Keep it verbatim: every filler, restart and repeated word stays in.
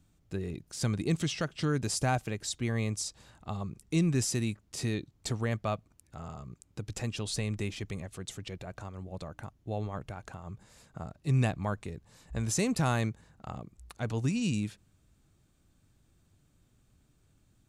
the some of the infrastructure, the staff and experience um, in the city to to ramp up um, the potential same-day shipping efforts for Jet dot com and Walmart dot com uh, in that market. And at the same time, um, I believe